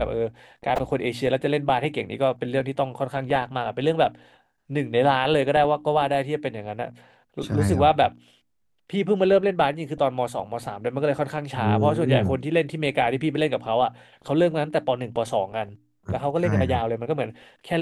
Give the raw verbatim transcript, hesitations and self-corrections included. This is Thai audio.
แบบเออการเป็นคนเอเชียแล้วจะเล่นบาสให้เก่งนี่ก็เป็นเรื่องที่ต้องค่อนข้างยากมากอะเป็นเรื่องแบบหนึ่งในล้านเลยก็ได้ว่าก็ว่าได้ที่จะเป็นอย่างนั้นนะรู้ใช่รู้สึครับกว่าแบบพี่เพิ่งมาเริ่มเล่นบาสจริงคือตอนมสองมสามเลยมันก็เลยค่อนข้างช้าโอ้เพราะส่วนใหญ่คนที่เล่นที่อเมริกาที่พี่ไปเล่นกับเขาอ่ะเขาเริ่มกันตั้งแต่ปหนึ่งปสองกันแล้วเขาก็เล่นใช่ครับกันมายาวเลยมันก็เหมือนแค่